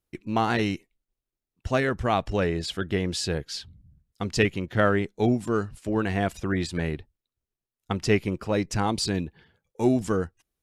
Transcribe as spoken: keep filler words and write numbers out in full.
my player prop plays for game six. I'm taking Curry over four and a half threes made. I'm taking Klay Thompson over